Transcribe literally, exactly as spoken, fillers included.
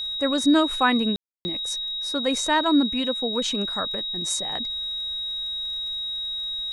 There was no finding the phoenix, so they sat on the beautiful wishing carpet and said,